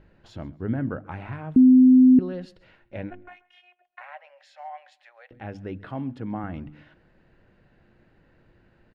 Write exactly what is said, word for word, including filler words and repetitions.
some. Remember, I have a list, and I keep adding songs to it as they come to mind.